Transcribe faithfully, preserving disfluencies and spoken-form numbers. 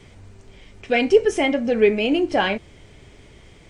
twenty percent of the remaining time